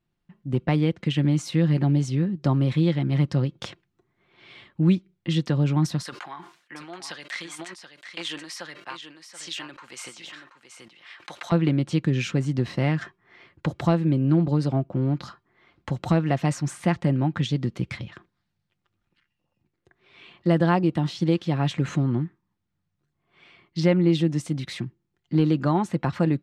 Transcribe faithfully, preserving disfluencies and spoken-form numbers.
Des paillettes que je mets sur et dans mes yeux, dans mes rires et mes rhétoriques. Oui, je te rejoins sur ce point. Le monde serait triste et je ne serais pas si je ne pouvais séduire. Pour preuve les métiers que je choisis de faire, pour preuve mes nombreuses rencontres, pour preuve la façon certainement que j'ai de t'écrire. La drague est un filet qui arrache le fond, non ? J'aime les jeux de séduction, l'élégance et parfois le